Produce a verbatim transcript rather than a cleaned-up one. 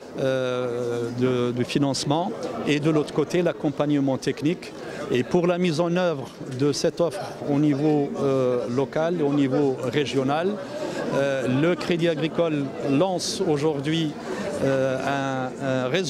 euh, de, de financement et de l'autre côté l'accompagnement technique. Et pour la mise en œuvre de cette offre au niveau euh, local et au niveau régional, euh, le Crédit Agricole lance aujourd'hui euh, un, un réseau